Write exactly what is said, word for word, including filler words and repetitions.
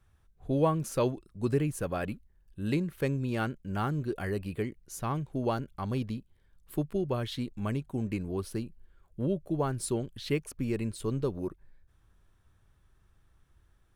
ஹுவாங்ஸௌ குதிரை சவாரி, லின் ஃபெங்மியான் நான்கு அழகிகள், ஸாங் ஹுவான் அமைதி, ஃபுபு பாஷி மணிக்கூண்டின் ஓசை, வூ குவான்சோங் ஷேக்ஸ்பியரின் சொந்த ஊர்.